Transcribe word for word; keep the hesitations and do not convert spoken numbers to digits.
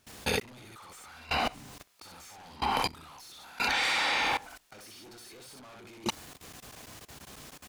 hält mal Ihr Kopf ein. Seine Form, um genau zu sein. Als ich ihr das erste Mal begegnete,